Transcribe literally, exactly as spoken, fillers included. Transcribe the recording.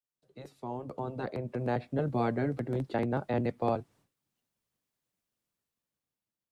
It is found on the international border between China and Nepal.